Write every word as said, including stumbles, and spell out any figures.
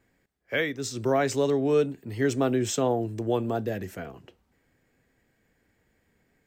Hey, this is Bryce Leatherwood, and here's my new song, The One My Daddy Found.